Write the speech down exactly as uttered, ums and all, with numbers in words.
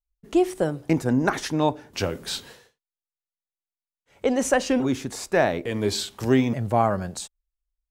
Give them international jokes. In this session, we should stay in this green environment.